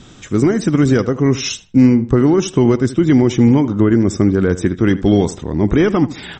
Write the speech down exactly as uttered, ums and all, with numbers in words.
Вы знаете, друзья, так уж повелось, что в этой студии мы очень много говорим, на самом деле, о территории полуострова. Но при этом